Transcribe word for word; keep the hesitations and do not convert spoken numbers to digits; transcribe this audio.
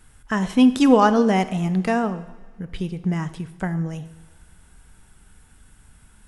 I think you ought to let Anne go, repeated Matthew firmly.